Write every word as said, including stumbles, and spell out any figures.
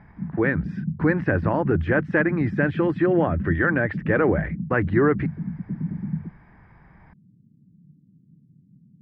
Quince. Quince has all the jet-setting essentials you'll want for your next getaway, like European...